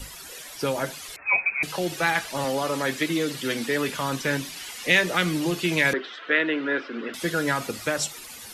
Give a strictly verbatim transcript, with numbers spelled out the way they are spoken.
So I've pulled back on a lot of my videos, doing daily content, and I'm looking at expanding this and, and figuring out the best